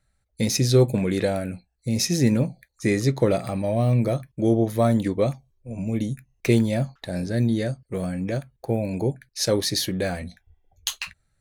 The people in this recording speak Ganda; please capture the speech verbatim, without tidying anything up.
Ensi z'oku muliraano. Ensi zino ze zikola amawanga g'obuvanjuba omuli Kenya, Tanzania, Rwanda, Congo, South Sudan.